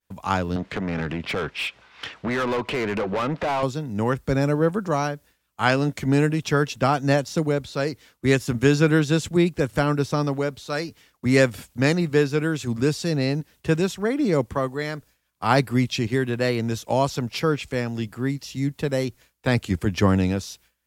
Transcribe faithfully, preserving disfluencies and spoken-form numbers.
of Island Community Church. We are located at one thousand North Banana River Drive. island community church dot net is the website. We had some visitors this week that found us on the website. We have many visitors who listen in to this radio program. I greet you here today, and this awesome church family greets you today. Thank you for joining us.